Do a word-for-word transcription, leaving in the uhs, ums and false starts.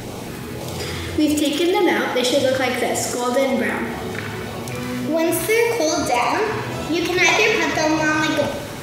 We've taken them out. They should look like this, golden brown. Once they're cooled down, you can either put them on like a